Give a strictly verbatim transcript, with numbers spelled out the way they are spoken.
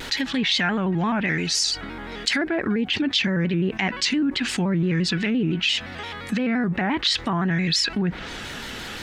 relatively shallow waters. Turbot reach maturity at two to four years of age. They are batch spawners with